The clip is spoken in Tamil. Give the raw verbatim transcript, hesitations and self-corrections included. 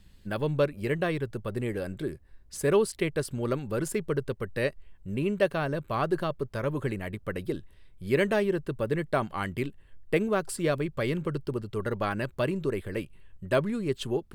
நவம்பர் இரண்டாயிரத்து பதினேழு அன்று செரோஸ்டேட்டஸ் மூலம் வரிசைப்படுத்தப்பட்ட நீண்டகால பாதுகாப்புத் தரவுகளின் அடிப்படையில் இரண்டாயிரத்து பதினெட்டாம் ஆண்டில் டெங்வாக்ஸியாவை பயன்படுத்துவது தொடர்பான பரிந்துரைகளை டபிள்யூஎச்ஓ